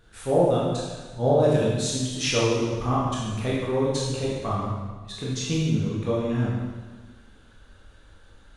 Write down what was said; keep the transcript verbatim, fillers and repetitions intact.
For that, all evidence seems to show that the part between Cape Royds and Cape Barne is continually going out.